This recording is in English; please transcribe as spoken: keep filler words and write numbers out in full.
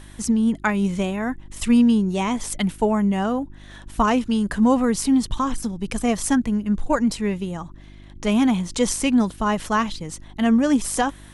mean are you there, three mean yes, and four no. Five mean come over as soon as possible because I have something important to reveal. Diana has just signaled five flashes, and I'm really stuck.